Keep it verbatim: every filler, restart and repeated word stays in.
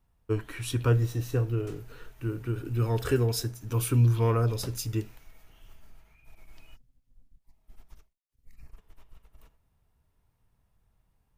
euh, que c'est pas nécessaire de, de, de, de rentrer dans, cette, dans ce mouvement-là, dans cette idée.